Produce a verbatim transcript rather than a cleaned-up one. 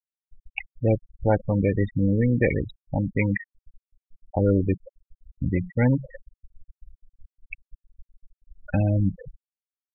That platform that is moving, there is something a little bit different, and